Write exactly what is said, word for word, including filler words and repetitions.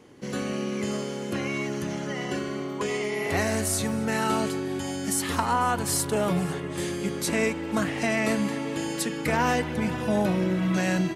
As you melt this heart of stone, you take my hand to guide me home and